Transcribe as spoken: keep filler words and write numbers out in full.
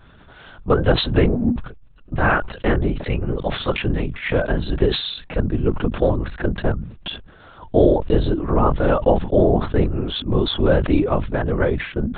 but does think that anything of such a nature as this can be looked upon with contempt, or is it rather of all things most worthy of veneration,